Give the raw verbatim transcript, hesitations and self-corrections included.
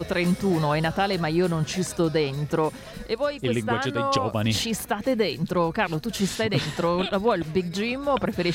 trentuno, è Natale ma io non ci sto dentro. E voi il linguaggio dei giovani ci state dentro? Carlo, tu ci stai dentro? La vuoi il Big Jim o preferisci